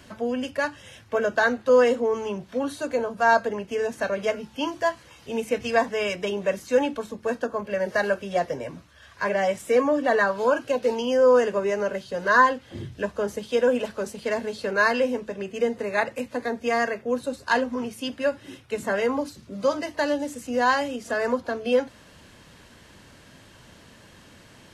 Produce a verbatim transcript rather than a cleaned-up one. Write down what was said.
pública, por lo tanto es un impulso que nos va a permitir desarrollar distintas iniciativas de, de inversión y por supuesto complementar lo que ya tenemos. Agradecemos la labor que ha tenido el gobierno regional, los consejeros y las consejeras regionales en permitir entregar esta cantidad de recursos a los municipios, que sabemos dónde están las necesidades y sabemos también